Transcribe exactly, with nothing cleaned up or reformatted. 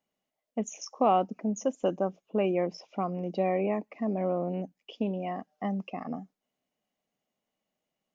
Its squad consisted of players from Nigeria, Cameroon, Kenya and Ghana.